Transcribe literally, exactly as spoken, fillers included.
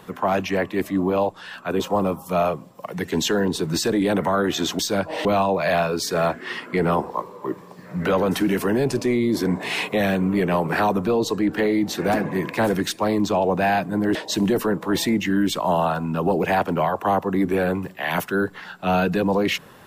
the project, if you will. I think it's one of uh, the concerns of the city and of ours as well as, uh, you know, bill in two different entities and, and, you know, how the bills will be paid. So that it kind of explains all of that. And then there's some different procedures on what would happen to our property then after uh, demolition.